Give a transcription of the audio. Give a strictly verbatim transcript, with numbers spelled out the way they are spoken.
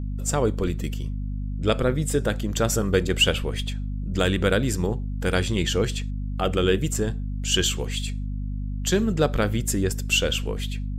całej polityki. Dla prawicy takim czasem będzie przeszłość, dla liberalizmu teraźniejszość, a dla lewicy przyszłość. Czym dla prawicy jest przeszłość?